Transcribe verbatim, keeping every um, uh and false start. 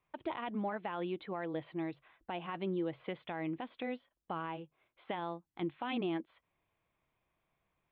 to add more value to our listeners by having you assist our investors buy, sell, and finance